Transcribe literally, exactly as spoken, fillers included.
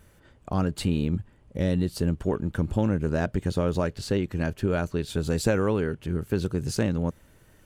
on a team, and it's an important component of that because I always like to say you can have two athletes, as I said earlier, who are physically the same. The one